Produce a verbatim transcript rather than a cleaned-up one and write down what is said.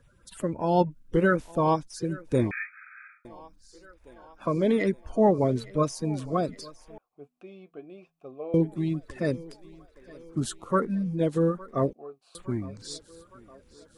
from all bitter thoughts and things. How many a poor one's blessings went with thee beneath the low green tent, whose curtain never outward swings.